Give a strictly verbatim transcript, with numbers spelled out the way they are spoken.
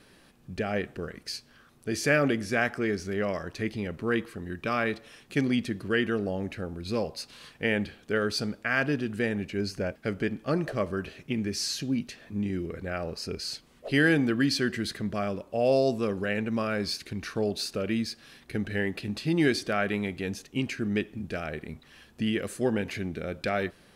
Diet breaks. They sound exactly as they are. Taking a break from your diet can lead to greater long-term results. And there are some added advantages that have been uncovered in this sweet new analysis. Herein, the researchers compiled all the randomized controlled studies comparing continuous dieting against intermittent dieting, the aforementioned uh, diet.